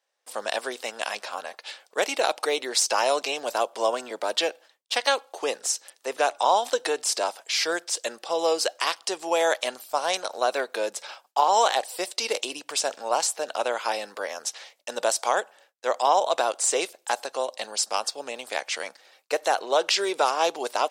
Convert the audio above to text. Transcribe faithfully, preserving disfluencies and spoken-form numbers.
From everything iconic. Ready to upgrade your style game without blowing your budget? Check out Quince. They've got all the good stuff, shirts and polos, activewear, and fine leather goods, all at fifty to eighty percent less than other high-end brands. And the best part? They're all about safe, ethical, and responsible manufacturing. Get that luxury vibe without